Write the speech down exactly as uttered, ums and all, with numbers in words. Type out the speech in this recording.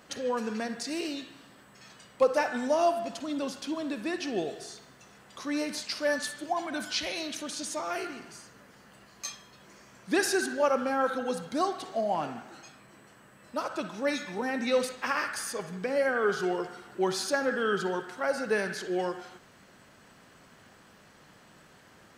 mentor and the mentee, but that love between those two individuals creates transformative change for societies. This is what America was built on. Not the great grandiose acts of mayors or, or senators or presidents or